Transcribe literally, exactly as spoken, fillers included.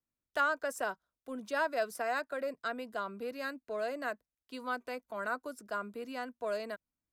तांक आसा पूण ज्या वेवसाया कडेन आमी गांभिऱ्यान पळयनात किंवा ते कोणाकूच गांभिऱ्यान पळयना